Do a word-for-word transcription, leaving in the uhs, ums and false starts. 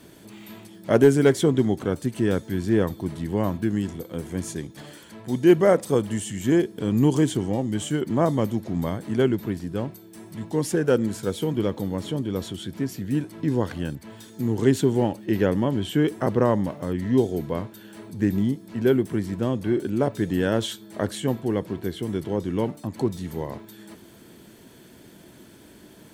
à des élections démocratiques et apaisées en Côte d'Ivoire en deux mille vingt-cinq. Pour débattre du sujet, nous recevons M. Mahamadou Kouma. Il est le président du conseil d'administration de la Convention de la société civile ivoirienne. Nous recevons également M. Abraham Yoroba Denis. Il est le président de l'A P D H, Action pour la protection des droits de l'homme en Côte d'Ivoire.